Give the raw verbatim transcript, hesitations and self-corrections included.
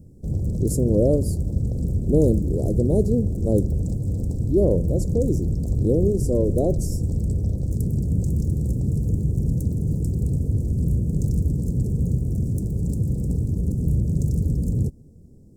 or somewhere else, man, like, imagine, like, yo, that's crazy. You know what I mean? So that's,